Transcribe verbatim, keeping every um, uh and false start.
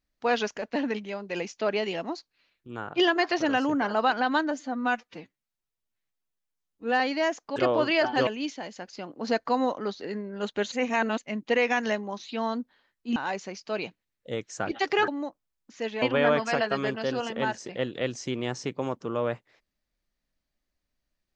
puedes rescatar del guión de la historia, digamos, y Nada, la metes en pero la sí. luna, la, va- la mandas a Marte. La idea es cómo, qué Yo, podrías yo, realizar esa acción, o sea, cómo los, en- los persejanos entregan la emoción y a esa historia. Y te exacto. creo cómo se Yo realiza una veo novela desde exactamente el, Venezuela y el, Marte. el, el cine así como tú lo ves.